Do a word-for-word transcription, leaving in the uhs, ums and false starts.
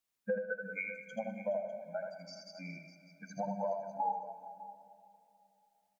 that at the age of twenty-five in nineteen sixteen, his one block is over.